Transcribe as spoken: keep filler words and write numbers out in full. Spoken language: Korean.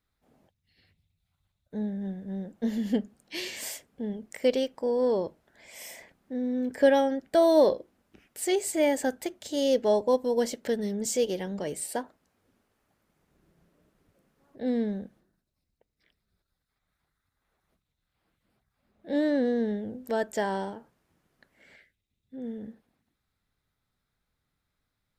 음, 음, 음. 음, 그리고, 음, 그럼 또 스위스에서 특히 먹어보고 싶은 음식 이런 거 있어? 음, 음, 음, 맞아. 음,